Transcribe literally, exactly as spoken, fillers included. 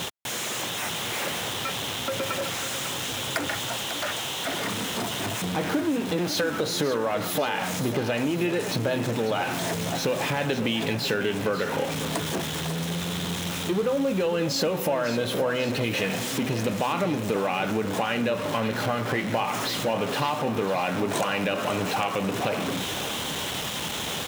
I couldn't insert the sewer rod flat because I needed it to bend to the left, so it had to be inserted vertical. It would only go in so far in this orientation because the bottom of the rod would bind up on the concrete box, while the top of the rod would bind up on the top of the pipe.